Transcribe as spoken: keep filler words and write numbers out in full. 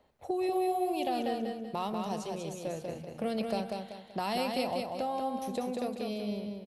포용이라는 마음가짐이 있어야 돼. 그러니까 나에게 어떤 부정적인